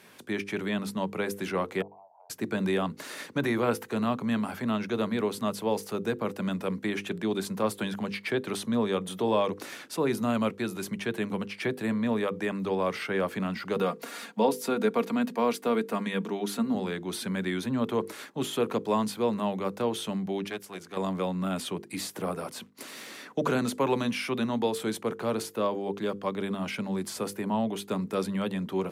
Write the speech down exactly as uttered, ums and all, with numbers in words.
piešķir vienas no prestižākajām stipendijām. Mediju vēsta, ka nākamajam finanšu gadam ierosināts valsts departamentam piešķir divdesmit astoņi komats četri miljardus dolāru, salīdzinājumā ar piecdesmit četri komats četri miljardiem dolāru šajā finanšu gadā. Valsts departamenta pārstāve Tamija Brūsa noliegusi mediju ziņoto, uzsver, ka plāns vēl nav gatavs un budžets līdz galam vēl nesot izstrādāts. Ukrainas parlaments šodien nobalsojis par kara stāvokļa pagarināšanu līdz sastajam augustam, tā ziņo aģentūra